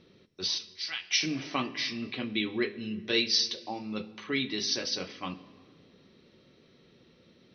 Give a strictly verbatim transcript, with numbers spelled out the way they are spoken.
The subtraction function can be written based on the predecessor function.